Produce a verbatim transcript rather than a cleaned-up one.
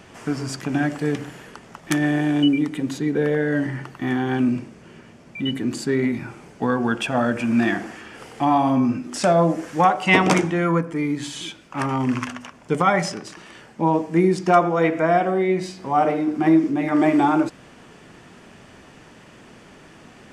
This is connected, and you can see there, and you can see where we're charging there. Um, so what can we do with these um, devices? Well, these double A batteries, a lot of you may, may or may not have